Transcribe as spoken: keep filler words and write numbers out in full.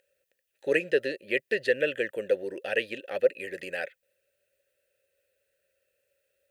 குறைந்தது எட்டு ஜன்னல்கள் கொண்ட ஒரு அறையில் அவர் எழுதினார்.